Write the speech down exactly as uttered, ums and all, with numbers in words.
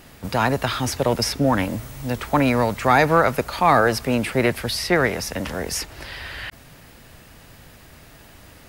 Died at the hospital this morning. The twenty-year-old driver of the car is being treated for serious injuries.